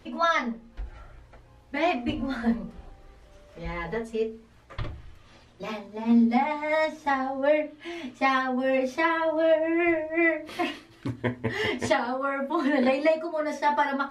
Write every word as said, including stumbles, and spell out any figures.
Big one. Big, big one. Yeah, that's it. La la la, shower, shower, shower. Shower po. Laylay ko muna siya para